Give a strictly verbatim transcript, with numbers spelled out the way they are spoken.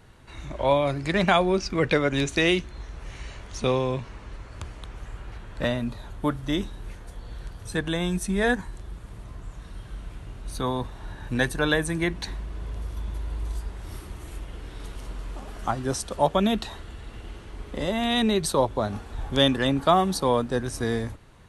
or greenhouse, whatever you say. So, and put the seedlings here, so naturalizing it. I just open it and it's open. When rain comes or there is a